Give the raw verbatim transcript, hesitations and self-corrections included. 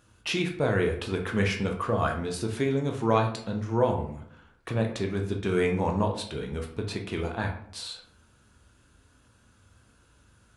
Chief barrier to the commission of crime is the feeling of right and wrong, connected with the doing or not doing of particular acts.